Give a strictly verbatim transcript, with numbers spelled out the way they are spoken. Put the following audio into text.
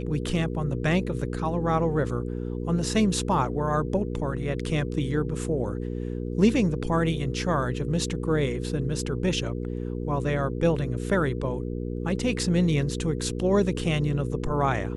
We camp on the bank of the Colorado River on the same spot where our boat party had camped the year before, leaving the party in charge of Mister Graves and Mister Bishop while they are building a ferry boat. I take some Indians to explore the canyon of the Paria.